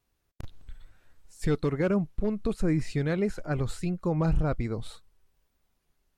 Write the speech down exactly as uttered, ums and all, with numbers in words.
Se otorgaron puntos adicionales a los cinco más rápidos.